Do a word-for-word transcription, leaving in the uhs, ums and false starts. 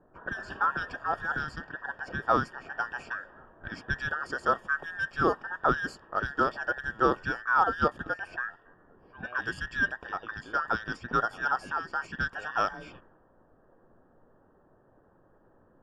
Principalmente havia êxito entre muitos rivais no final do filme. Eles pediram acessar o filme imediato no país, além da ajuda militar de Israel e África do Sul. É decidido pela Comissão para investigar as violações aos direitos humanos.